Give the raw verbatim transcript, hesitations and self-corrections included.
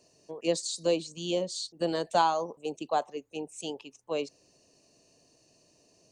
estes dois dias de Natal, vinte e quatro e vinte e cinco, e depois